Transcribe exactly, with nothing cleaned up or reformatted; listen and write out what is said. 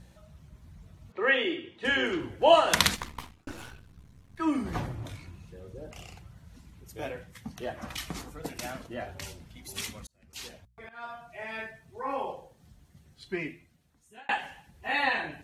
Three, two, one. It's better. Yeah. Further down. Yeah. Keeps it more sideways. Yeah. Up and roll. Speed. Set and